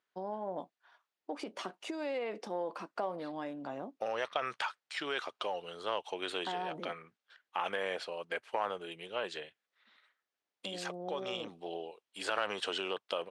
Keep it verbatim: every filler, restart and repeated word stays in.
어. 혹시 다큐에 더 가까운 영화인가요? 어 약간 다큐에 가까우면서 거기서 이제 아 네. 약간 안에서 내포하는 의미가 이제 이 사건이 오. 뭐 이 사람이 저질렀다